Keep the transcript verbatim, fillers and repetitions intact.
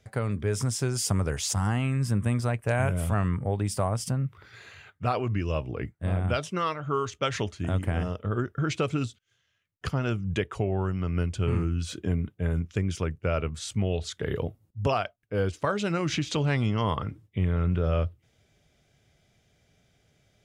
owned businesses, some of their signs and things like that yeah. from Old East Austin? That would be lovely. Yeah. Uh, that's not her specialty. Okay. Uh, her her stuff is kind of decor and mementos mm. and, and things like that of small scale. But as far as I know, she's still hanging on. And uh,